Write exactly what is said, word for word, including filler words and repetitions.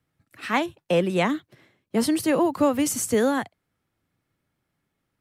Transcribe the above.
Hej alle jer. Jeg synes, det er ok visse steder,